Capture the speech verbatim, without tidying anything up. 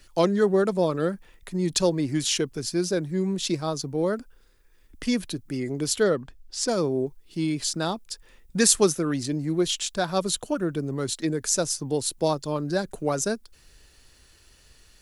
On your word of honour, can you tell me whose ship this is and whom she has aboard?" Peeved at being disturbed. "So," he snapped, "this was the reason you wished to have us quartered in the most inaccessible spot on deck, was it?"